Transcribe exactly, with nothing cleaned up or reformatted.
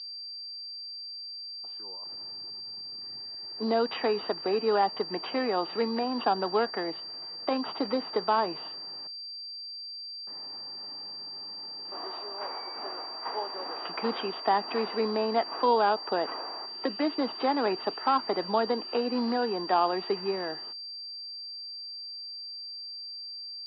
No trace of radioactive materials remains on the workers, thanks to this device. Kikuchi's factories remain at full output. The business generates a profit of more than eighty million dollars a year.